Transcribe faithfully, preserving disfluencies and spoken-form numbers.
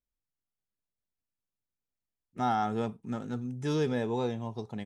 Nah, no, no, no, dudo y me de Boca que no con